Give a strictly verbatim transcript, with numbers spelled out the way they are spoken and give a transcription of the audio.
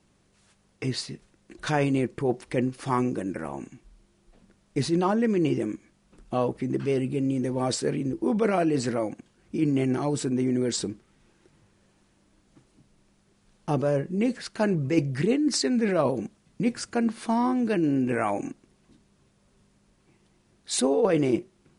ist keine Topfen Fangenraum. Es ist in allem in jedem, auch in den Bergen, in dem Wasser, in überall ist Raum, innen, außen dem Universum. Aber nichts kann begrenzen Raum, nichts kann fangen Raum. So eine